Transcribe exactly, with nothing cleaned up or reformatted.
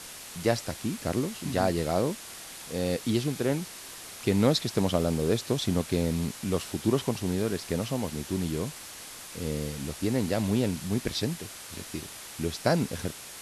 ya está aquí, Carlos, ya ha llegado, eh, y es un tren que no es que estemos hablando de esto, sino que en los futuros consumidores, que no somos ni tú ni yo, eh, lo tienen ya muy, en, muy presente. Es decir, lo están ejerciendo.